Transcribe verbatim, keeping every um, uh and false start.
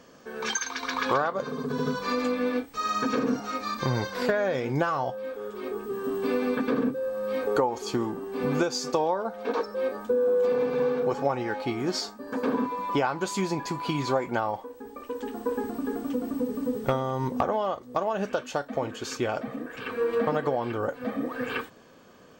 Rabbit. Okay, now go through this door with one of your keys. Yeah, I'm just using two keys right now. Um, I don't want I don't want to hit that checkpoint just yet. I'm gonna go under it.